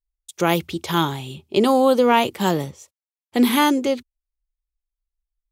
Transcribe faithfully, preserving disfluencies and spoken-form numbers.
stripy tie in all the right colours, and handed